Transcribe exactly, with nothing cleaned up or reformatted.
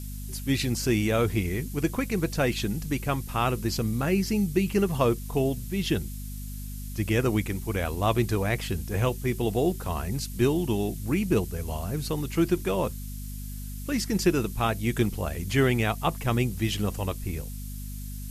It's Vision C E O here with a quick invitation to become part of this amazing beacon of hope called Vision. Together we can put our love into action to help people of all kinds build or rebuild their lives on the truth of God. Please consider the part you can play during our upcoming Vision-a-thon appeal.